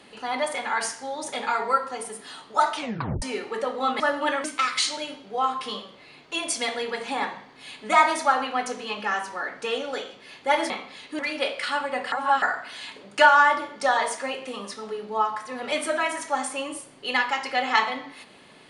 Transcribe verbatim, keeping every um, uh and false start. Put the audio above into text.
Planned us in our schools and our workplaces. What can we do with a woman? That's why we want to actually walking intimately with Him. That is why we want to be in God's Word daily. That is who read it cover to cover. God does great things when we walk through Him. And sometimes it's blessings. Enoch got to go to heaven.